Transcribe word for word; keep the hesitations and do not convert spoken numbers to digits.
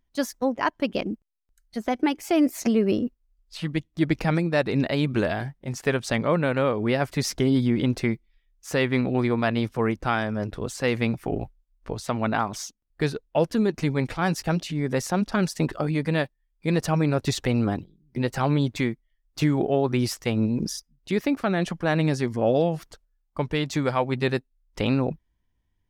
just build up again. Does that make sense, Louis? So you're, be- you're becoming that enabler instead of saying, oh, no, no, we have to scare you into saving all your money for retirement or saving for, for someone else. Because ultimately, when clients come to you, they sometimes think, oh, you're going to you're gonna tell me not to spend money. You're going to tell me to do all these things. Do you think financial planning has evolved compared to how we did it ten or